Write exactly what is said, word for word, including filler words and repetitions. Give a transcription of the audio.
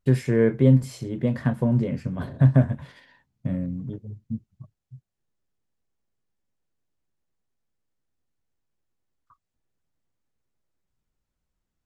就是边骑边看风景是吗？嗯，一